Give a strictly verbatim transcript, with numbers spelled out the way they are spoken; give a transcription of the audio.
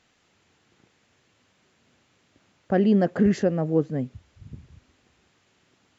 полина крыша навозной